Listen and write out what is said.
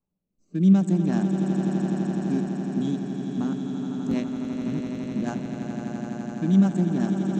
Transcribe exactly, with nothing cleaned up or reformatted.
すみませんが、すみませんが、すみませんが、